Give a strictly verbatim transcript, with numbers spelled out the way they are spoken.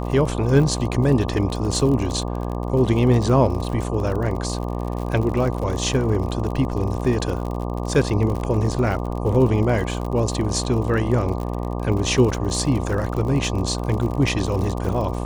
He often earnestly commended him to the soldiers, holding him in his arms before their ranks, and would likewise show him to the people in the theatre, setting him upon his lap or holding him out whilst he was still very young, and was sure to receive their acclamations and good wishes on his behalf.